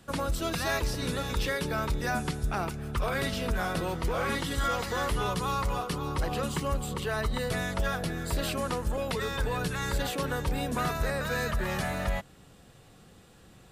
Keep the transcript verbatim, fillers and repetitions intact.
I'm so sexy, look at your gambia. Ah, original, original, I just want to try it. Say she wanna roll with a boy, say she wanna be my baby.